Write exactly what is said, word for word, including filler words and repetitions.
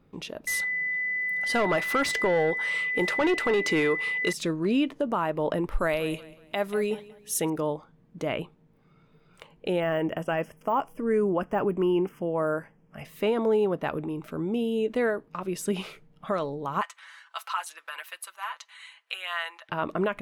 relationships. So my first goal in twenty twenty-two is to read the Bible and pray every single day. And as I've thought through what that would mean for my family, what that would mean for me, there obviously are a lot of positive benefits of that. And um, I'm not going